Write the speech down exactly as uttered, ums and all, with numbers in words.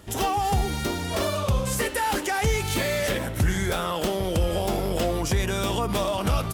Trop, c'est archaïque. J'ai plus un rond, rond, rond, rongé de remords.